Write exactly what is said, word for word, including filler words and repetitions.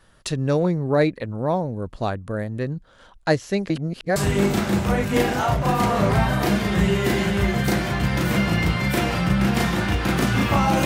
"To knowing right and wrong," replied Brandon. "I think I can get break it up all around me."